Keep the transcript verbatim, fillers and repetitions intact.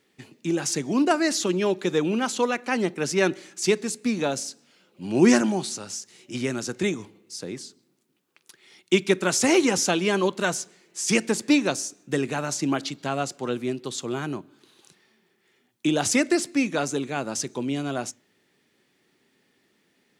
Y la segunda vez soñó que de una sola caña crecían siete espigas muy hermosas y llenas de trigo. Seis. Y que tras ellas salían otras siete espigas delgadas y marchitadas por el viento solano. Y las siete espigas delgadas se comían a las